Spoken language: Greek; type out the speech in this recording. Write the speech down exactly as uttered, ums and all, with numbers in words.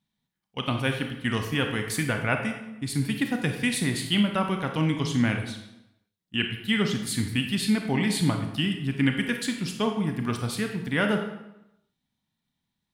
Όταν θα έχει επικυρωθεί από εξήντα κράτη, η συνθήκη θα τεθεί σε ισχύ μετά από εκατόν είκοσι μέρες. Η επικύρωση της συνθήκης είναι πολύ σημαντική για την επίτευξη του στόχου για την προστασία του τριάντα τοις εκατό